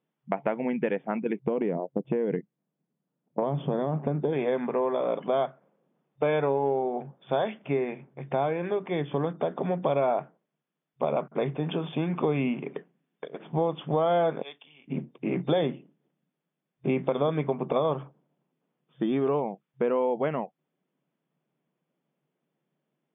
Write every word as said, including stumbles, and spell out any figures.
va a estar como interesante la historia, va a estar chévere. Oh, suena bastante bien, bro, la verdad. Pero, ¿sabes qué? Estaba viendo que solo está como para para PlayStation cinco y Xbox One X y, y Play. Y, perdón, mi computador. Sí, bro, pero bueno,